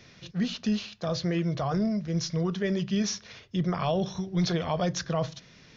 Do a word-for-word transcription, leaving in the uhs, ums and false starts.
Wichtig, dass wir eben dann, wenn es notwendig ist, eben auch unsere Arbeitskraft